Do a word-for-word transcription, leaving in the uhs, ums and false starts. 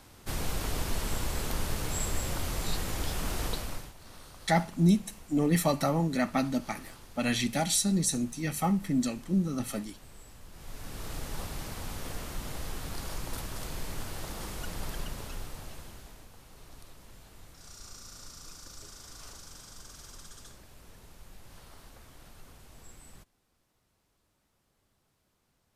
Cap nit no li faltava un grapat de palla. Per agitar-se ni sentia fam fins al punt de defallir.